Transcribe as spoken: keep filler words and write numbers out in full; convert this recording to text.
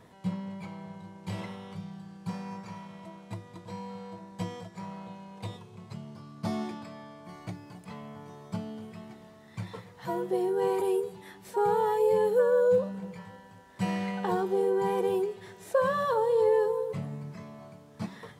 I'll be waiting for you. I'll be waiting for you.